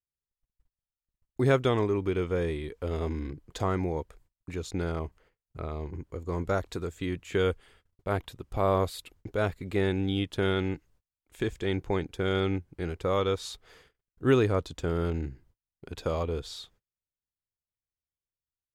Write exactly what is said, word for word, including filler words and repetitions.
We have done a little bit of a um, time warp just now. Um, we've gone back to the future, back to the past, back again, U-turn, fifteen-point turn in a TARDIS. Really hard to turn a TARDIS.